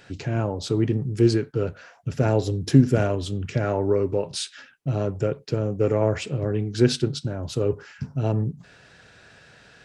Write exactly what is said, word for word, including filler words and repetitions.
cows. So we didn't visit the, the thousand, two thousand cow robots uh, that uh, that are, are in existence now. So um,